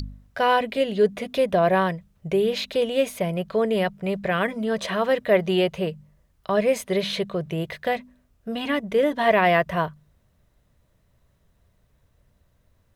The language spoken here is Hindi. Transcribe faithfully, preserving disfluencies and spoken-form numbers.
कारगिल युद्ध के दौरान देश के लिए सैनिकों ने अपने प्राण न्योछावर कर दिए थे और इस दृश्य को देखकर मेरा दिल भर आया था।